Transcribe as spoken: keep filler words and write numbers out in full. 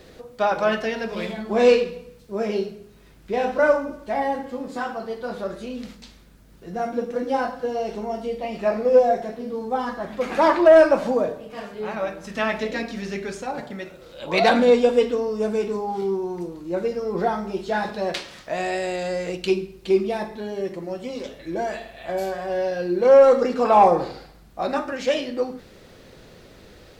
Par, par l'intérieur de la bourrine. Oui, oui. Puis après, quand tout le sang était sorti, dans le pregnat, comment dire, un carreleur qui était devant, un carreleur la fois. Ah ouais, c'était quelqu'un qui faisait que ça, qui met... Mais dans il y avait des, il y avait des, il y avait des gens qui chantent, euh, qui, qui mettent, comment dire, le, euh, le bricolage. On appréciait donc.